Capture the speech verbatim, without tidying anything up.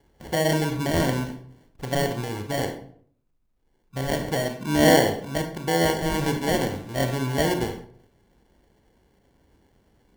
and man, that means that. And I said, no, that's the boy under seven, let him label.